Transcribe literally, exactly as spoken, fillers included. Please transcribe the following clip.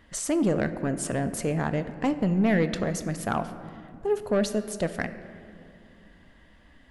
A singular coincidence, he added. I've been married twice myself, but of course that's different.